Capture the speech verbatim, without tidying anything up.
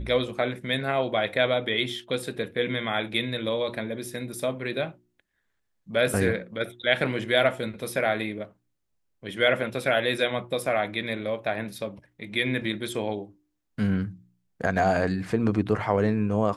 اتجوز وخلف منها، وبعد كده بقى بيعيش قصة الفيلم مع الجن اللي هو كان لابس هند صبري ده. بس ايوه. بس في الآخر مش بيعرف ينتصر عليه بقى. مش بيعرف ينتصر عليه زي ما انتصر على الجن اللي هو بتاع هند صبري، الجن بيلبسه هو. امم يعني الفيلم بيدور حوالين ان هو